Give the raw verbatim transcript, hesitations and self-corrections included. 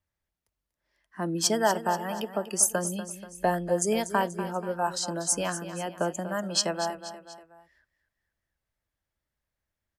همیشه در فرهنگ پاکستانی به اندازه غربی‌ها به وقت‌شناسی اهمیت داده نمی‌شود.